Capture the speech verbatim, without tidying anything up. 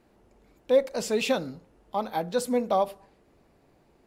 take a session on adjustment of